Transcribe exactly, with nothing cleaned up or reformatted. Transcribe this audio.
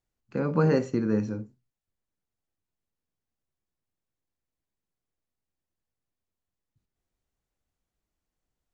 ¿Qué me puedes decir de eso?